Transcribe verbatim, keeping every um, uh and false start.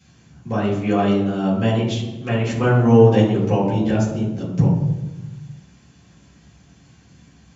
But if you are in a manage management role, then you probably just need the prop.